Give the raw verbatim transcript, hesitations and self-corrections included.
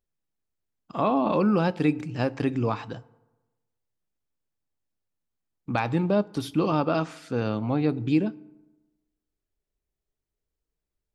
اه اقول له هات رجل، هات رجل واحدة. بعدين بقى بتسلقها بقى في مية كبيرة.